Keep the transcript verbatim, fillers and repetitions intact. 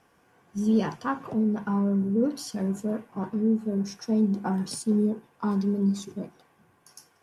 The attack on our root server overstrained our senior administrator.